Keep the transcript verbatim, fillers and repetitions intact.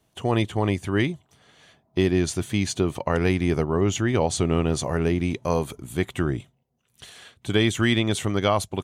twenty twenty-three. It is the feast of Our Lady of the Rosary, also known as Our Lady of Victory. Today's reading is from the Gospel